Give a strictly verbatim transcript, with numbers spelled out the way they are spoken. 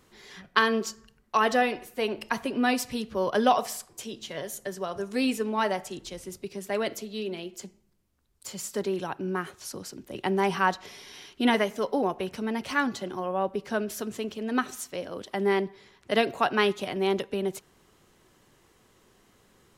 And I don't think, I think most people, a lot of teachers as well, the reason why they're teachers is because they went to uni to to study like maths or something, and they had, you know, they thought, oh, I'll become an accountant or I'll become something in the maths field, and then they don't quite make it and they end up being a teacher.